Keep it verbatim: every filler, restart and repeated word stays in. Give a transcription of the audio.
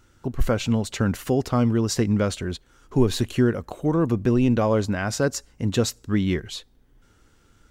professionals turned full-time real estate investors who have secured a quarter of a billion dollars in assets in just three years.